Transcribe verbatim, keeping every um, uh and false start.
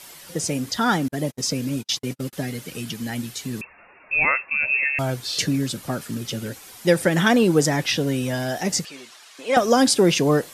at the same time, but at the same age. They both died at the age of ninety-two. Two years apart from each other. Their friend Hani was actually uh, executed. You know, long story short,